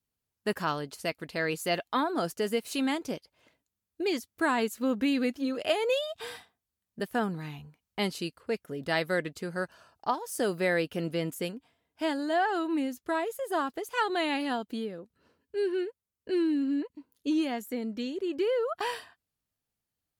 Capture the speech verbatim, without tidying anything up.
the college secretary said, almost as if she meant it. "Miss Price will be with you any—" The phone rang, and she quickly diverted to her, also very convincing, "Hello, Miss Price's office. How may I help you?" "Mm-hmm, mm-hmm. Yes, indeedy do."